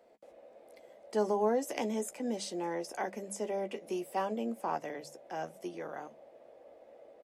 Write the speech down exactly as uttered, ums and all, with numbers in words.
Delors and his commissioners are considered the founding fathers of the euro.